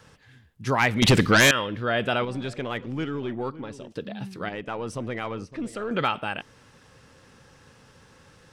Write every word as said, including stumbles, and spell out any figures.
drive me to the ground, right? That I wasn't just going to like literally work myself to death, right? That was something I was concerned about that.